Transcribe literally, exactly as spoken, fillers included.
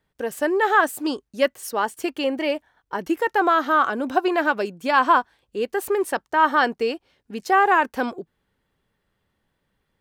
प्रसन्नः अस्मि यत् स्वास्थ्यकेन्द्रे अधिकतमाः अनुभविनः वैद्याः एतस्मिन् सप्ताहान्ते विचारार्थम् उपविशन्ति।